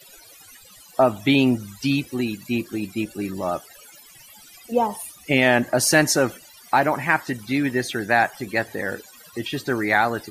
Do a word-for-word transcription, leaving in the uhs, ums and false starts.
of being deeply, deeply, deeply loved. Yes. And a sense of, I don't have to do this or that to get there. It's just a reality.